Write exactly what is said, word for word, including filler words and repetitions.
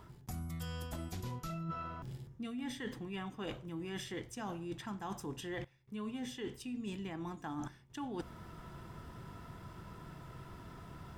纽约市同源会、纽约市教育倡导组织、纽约市居民联盟等周五